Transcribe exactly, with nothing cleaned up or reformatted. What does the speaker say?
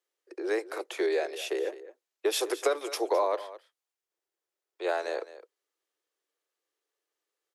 renk katıyor yani şeye. Yaşadıkları da çok ağır. Yani